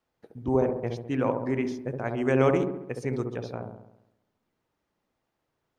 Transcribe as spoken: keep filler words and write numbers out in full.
Duen estilo gris eta gibel hori ezin dut jasan.